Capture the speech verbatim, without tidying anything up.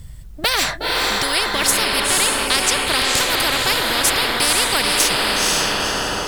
ବାଃ, ଦୁଇ ବର୍ଷ ଭିତରେ ଆଜି ପ୍ରଥମ ଥର ପାଇଁ ବସ୍ଟା ଡେରି କରିଛି।